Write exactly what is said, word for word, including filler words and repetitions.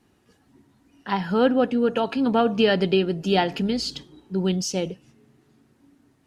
"I heard what you were talking about the other day with the alchemist," the Wind said.